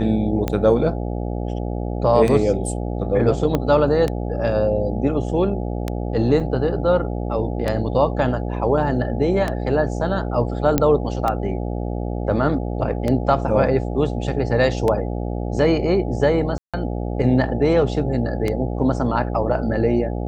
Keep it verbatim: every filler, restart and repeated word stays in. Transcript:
المتداولة. طب ايه هي بص، الأصول المتداولة؟ الاصول المتداوله ديت آه، دي الاصول اللي انت تقدر او يعني متوقع انك تحولها لنقديه خلال سنه او في خلال دوره نشاط عاديه. تمام. طيب انت تعرف تحولها اه. ايه فلوس بشكل سريع شويه. زي ايه؟ زي مثلا النقديه وشبه النقديه. ممكن يكون مثلا معاك اوراق ماليه